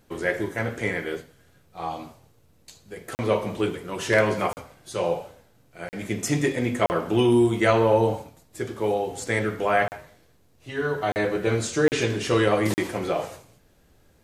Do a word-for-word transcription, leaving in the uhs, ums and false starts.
exactly what kind of paint it is. Um, it comes out completely, no shadows, nothing. So, uh, and you can tint it any color, blue, yellow, typical standard black. Here I have a demonstration to show you how easy it comes out.